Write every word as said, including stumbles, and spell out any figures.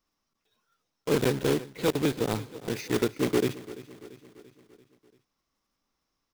Oedd e'n deud celwyddau, felly rydw i wedi.